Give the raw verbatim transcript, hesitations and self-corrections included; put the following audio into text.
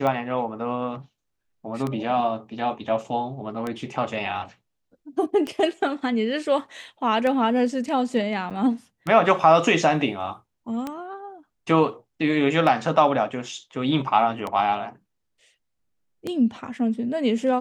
七八年之后，我们都我们都比较比较比较疯，我们都会去跳悬崖。真的吗？你是说滑着滑着是跳悬崖吗？没有，就爬到最山顶啊，啊，就有有些缆车到不了，就是就硬爬上去滑下来。硬爬上去，那你是要